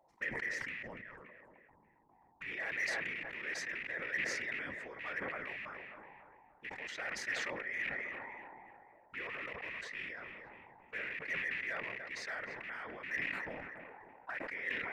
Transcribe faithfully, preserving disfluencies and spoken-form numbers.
de testimonio. Y al espíritu descender del cielo en forma de paloma y posarse sobre él. Yo no lo conocía, pero el que me envió a bautizar con agua me dijo: aquel